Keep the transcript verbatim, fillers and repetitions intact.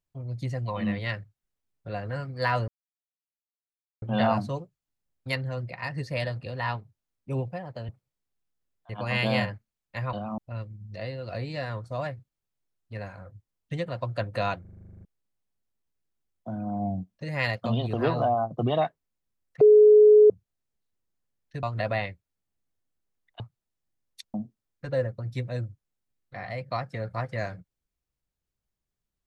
con chim săn mồi nào Ừ. nha, gọi là nó lao từ Thấy trời lao không? xuống, nhanh hơn cả siêu xe luôn, kiểu lao dù một phát là từ. Thì À, con ok. A nha. À không, Thấy không? ờ, để tôi gợi ý ờ, một số ấy, như là thứ nhất là con cành kền, À, thứ hai là tôi nghĩ con là diều tôi biết hâu, là tôi biết đấy. thứ ba con đại bàng, thứ tư là con chim ưng. Đấy, khó chưa, khó chưa?